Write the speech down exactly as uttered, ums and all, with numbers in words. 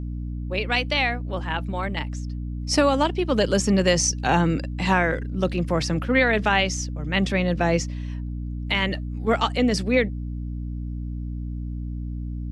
Wait right there. We'll have more next. So a lot of people that listen to this um, are looking for some career advice or mentoring advice. And we're in this weird